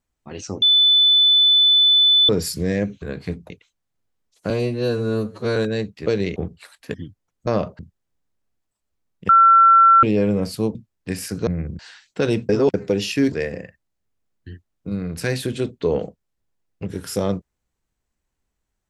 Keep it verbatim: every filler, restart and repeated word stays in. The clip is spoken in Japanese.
ありそう。そうですね。やっぱり結構、間抜かれないって、やっぱり大きくて、うん。まあ、やっぱりやるのはそうですが、うん、ただ一方で、やっぱり宗教で、うん。うん、最初ちょっとお客さん